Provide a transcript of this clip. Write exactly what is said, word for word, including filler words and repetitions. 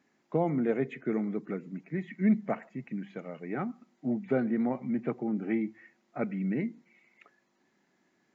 comme les réticulums endoplasmiques lisses, une partie qui ne sert à rien, ou bien des mitochondries abîmées,